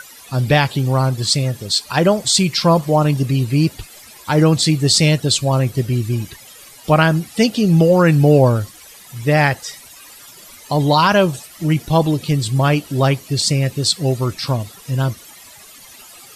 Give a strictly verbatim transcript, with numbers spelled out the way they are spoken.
on backing Ron DeSantis. I don't see Trump wanting to be Veep. I don't see DeSantis wanting to be Veep. But I'm thinking more and more that a lot of Republicans might like DeSantis over Trump. And I'm